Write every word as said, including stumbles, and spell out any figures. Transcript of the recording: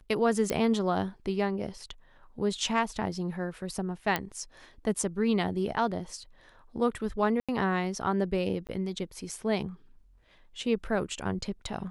It was as Angela, the youngest, was chastising her for some offense, that Sabrina, the eldest, looked with wondering eyes on the babe in the gypsy sling. She approached on tiptoe.